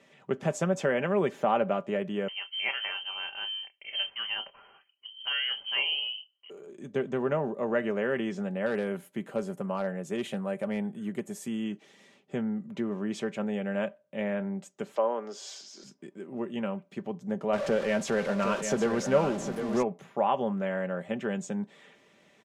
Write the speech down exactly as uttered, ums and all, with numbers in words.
With Pet Sematary, I never really thought about the idea of There, there were no irregularities in the narrative because of the modernization. Like, I mean, you get to see him do research on the internet, and the phones were, you know, people neglect to answer it or not. So there was no real problem there and or hindrance. And